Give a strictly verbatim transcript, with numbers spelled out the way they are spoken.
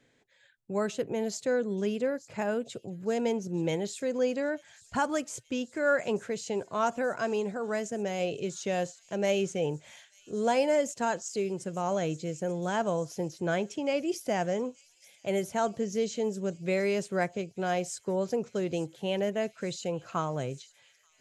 worship minister, leader, coach, women's ministry leader, public speaker, and Christian author. I mean, her resume is just amazing. Lena has taught students of all ages and levels since nineteen eighty-seven and has held positions with various recognized schools, including Canada Christian College.